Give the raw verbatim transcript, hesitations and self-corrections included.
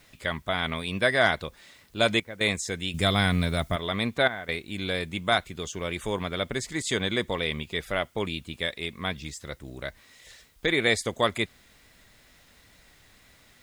Campano indagato, la decadenza di Galan da parlamentare, il dibattito sulla riforma della prescrizione e le polemiche fra politica e magistratura. Per il resto qualche